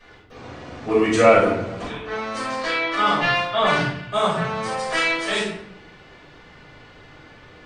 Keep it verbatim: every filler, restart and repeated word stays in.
What are we driving? Uh, uh, uh. Hey.